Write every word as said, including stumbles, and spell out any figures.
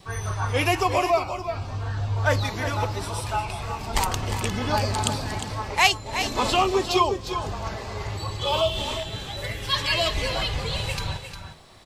এটাই তো করবা। এই তুই ভিডিও করতেছিস, তুই ভিডিও এই এই what's wrong with you?